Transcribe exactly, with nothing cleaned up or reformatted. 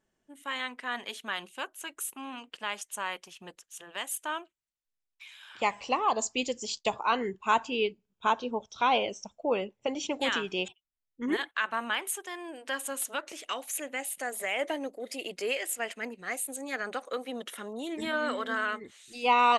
feiern kann. Ich meinen vierzigsten gleichzeitig mit Silvester. Ja klar, das bietet sich doch an. Party, Party hoch drei ist doch cool. Finde ich eine gute Ja, Idee. Mhm. ne? Aber meinst du denn, dass das wirklich auf Silvester selber eine gute Idee ist? Weil ich meine, die meisten sind ja dann doch irgendwie mit Familie oder. Mm, ja,